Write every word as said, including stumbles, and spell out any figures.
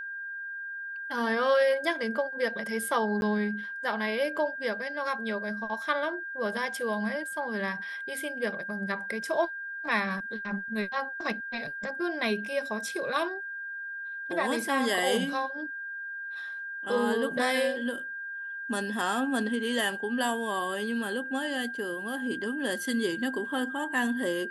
Trời ơi, nhắc đến công việc lại thấy sầu rồi. Dạo này ấy, công việc ấy nó gặp nhiều cái khó khăn lắm. Vừa ra trường ấy, xong rồi là đi xin việc lại còn gặp cái chỗ mà làm người ta kế hoạch này, người ta cứ này kia khó chịu lắm. Thế bạn Ủa thì sao sao, có ổn vậy? không? Ờ, Ừ, lúc mới đây. lúc, mình hả mình thì đi làm cũng lâu rồi, nhưng mà lúc mới ra trường á thì đúng là xin việc nó cũng hơi khó khăn thiệt.